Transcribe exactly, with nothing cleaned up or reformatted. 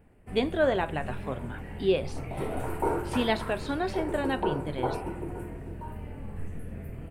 dentro de la plataforma, y es, si las personas entran a Pinterest